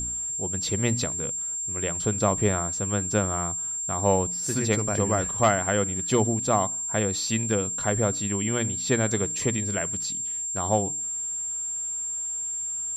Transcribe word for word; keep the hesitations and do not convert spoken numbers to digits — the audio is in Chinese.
我们前面讲的什么两寸照片啊、身份证啊，然后四千九百块，还有你的旧护照，还有新的开票记录，因为你现在这个确定是来不及，然后